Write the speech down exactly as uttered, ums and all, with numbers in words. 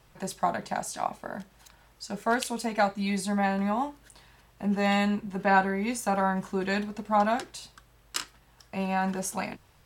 this product has to offer. So first we'll take out the user manual, and then the batteries that are included with the product, and this lamp.